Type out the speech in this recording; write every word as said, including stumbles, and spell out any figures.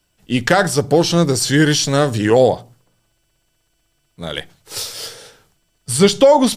И как започна да свириш на виола. Нали? Защо го